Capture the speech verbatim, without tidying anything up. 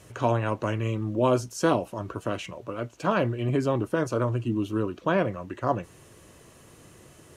calling out by name was itself unprofessional. But at the time, in his own defense, I don't think he was really planning on becoming.